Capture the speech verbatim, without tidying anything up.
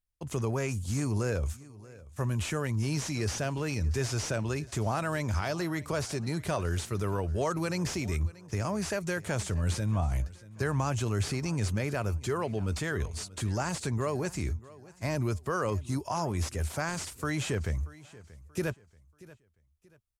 for the way you live. From ensuring easy assembly and disassembly to honoring highly requested new colors for their award-winning seating, they always have their customers in mind. Their modular seating is made out of durable materials to last and grow with you. And with Burrow, you always get fast, free shipping. Get a